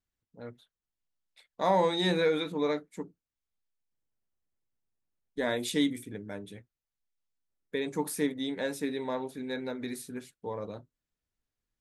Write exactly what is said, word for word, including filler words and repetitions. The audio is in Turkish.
Evet. Ama o yine de özet olarak çok yani şey bir film bence. Benim çok sevdiğim, en sevdiğim Marvel filmlerinden birisidir bu arada.